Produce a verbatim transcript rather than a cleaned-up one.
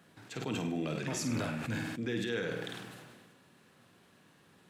채권 전문가들이. 맞습니다. 네. 근데 이제